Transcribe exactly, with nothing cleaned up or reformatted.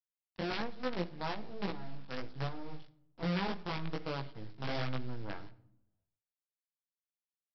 The management is widely known for its knowledge and lifelong devotion to learning and growth.